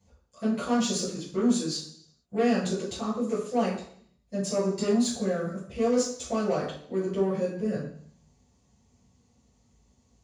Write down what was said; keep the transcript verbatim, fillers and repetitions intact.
unconscious of his bruises, ran to the top of the flight and saw the dim square of palest twilight where the door had been.